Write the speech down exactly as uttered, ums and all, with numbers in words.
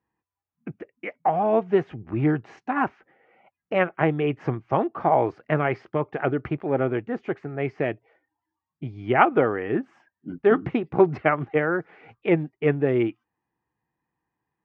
all this weird stuff. And I made some phone calls, and I spoke to other people at other districts, and they said, yeah, there is. Mm-hmm. There are people down there in in the